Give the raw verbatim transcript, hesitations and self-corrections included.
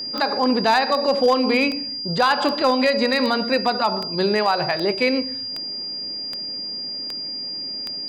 तक उन विधायकों को फोन भी जा चुके होंगे जिन्हें मंत्री पद अब मिलने वाला है, लेकिन